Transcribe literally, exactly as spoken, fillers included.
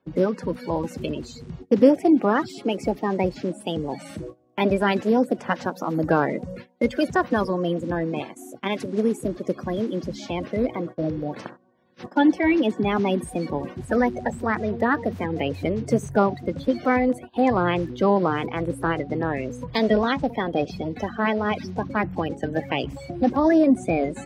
build to a flawless finish. The built-in brush makes your foundation seamless and is ideal for touch-ups on the go. The twist-off nozzle means no mess, and it's really simple to clean into shampoo and warm water. Contouring is now made simple. Select a slightly darker foundation to sculpt the cheekbones, hairline, jawline and the side of the nose, and a lighter foundation to highlight the high points of the face. Napoleon says,